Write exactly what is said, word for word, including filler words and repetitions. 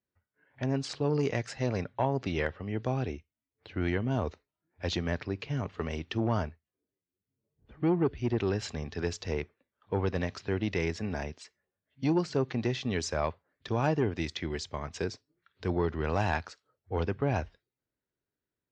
and then slowly exhaling all the air from your body through your mouth as you mentally count from eight to one. Through repeated listening to this tape over the next thirty days and nights, you will so condition yourself to either of these two responses, the word relax or the breath.